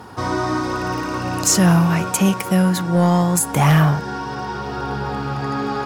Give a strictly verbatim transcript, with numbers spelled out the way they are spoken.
So I take those walls down